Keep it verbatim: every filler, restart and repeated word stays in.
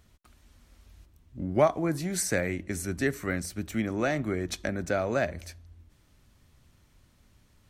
What would you say is the difference between a language and a dialect?